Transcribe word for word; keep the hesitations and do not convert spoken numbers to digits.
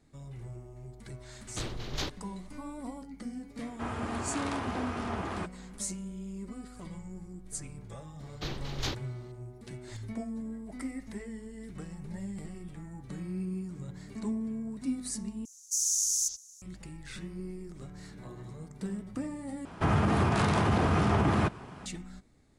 Поки тебе не любила, тут і в світі жила, а тепер чим